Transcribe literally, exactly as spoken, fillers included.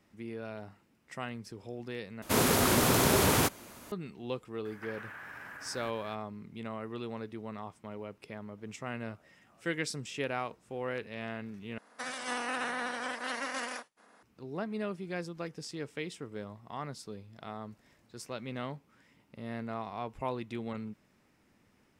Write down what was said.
be uh, trying to hold it, and it wouldn't look really good. So, um, you know, I really want to do one off my webcam. I've been trying to figure some shit out for it, and, you know, let me know if you guys would like to see a face reveal, honestly. Um, just let me know, and uh, I'll probably do one